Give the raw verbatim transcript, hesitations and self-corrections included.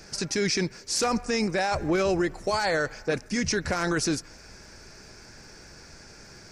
Constitution something that will require that future Congresses